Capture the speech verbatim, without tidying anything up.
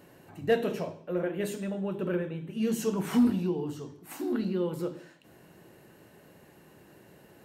Detto ciò, allora riassumiamo molto brevemente. Io sono furioso, furioso